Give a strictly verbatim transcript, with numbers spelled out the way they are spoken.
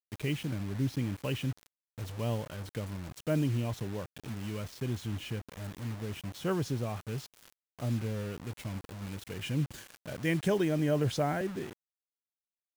education and reducing inflation, as well as government spending. He also worked in the U S Citizenship and Immigration Services Office under the Trump administration. Uh, Dan Kildee on the other side